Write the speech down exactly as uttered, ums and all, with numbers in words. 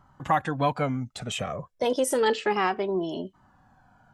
Proctor, welcome to the show. Thank you so much for having me.